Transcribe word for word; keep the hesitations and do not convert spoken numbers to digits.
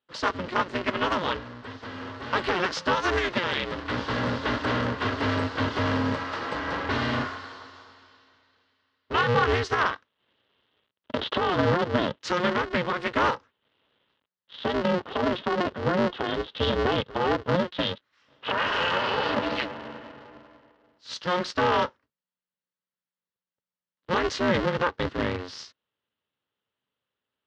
Stop and can't think of another one. Okay, let's start the new game. Oh, what is that? It's Tommy Rugby. Tommy Rugby, what have you got? Sending polysonic ringtones to your mate via Bluetooth. Strong start. Line two, what would that be, please?